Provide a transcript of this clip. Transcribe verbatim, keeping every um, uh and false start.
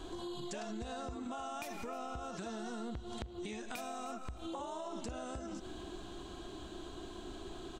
Don't know, my brother, you are all done.